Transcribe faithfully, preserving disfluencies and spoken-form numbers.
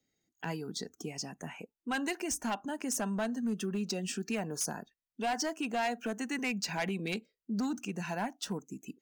आयोजित किया जाता है। मंदिर की स्थापना के संबंध में जुड़ी जनश्रुति अनुसार राजा की गाय प्रतिदिन एक झाड़ी में दूध की धारा छोड़ती थी।